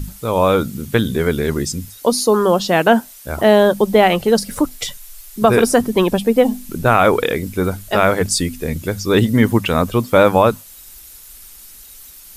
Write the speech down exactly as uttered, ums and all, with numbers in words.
Det var veldig, veldig recent. Og så nå skjer det. Ja. Eh, og det er egentlig ganske fort. Bare det, for å sette ting i perspektiv. Det er jo egentlig det. Det er jo helt sykt egentlig. Så det gikk mye fortere enn jeg trodde, for jeg var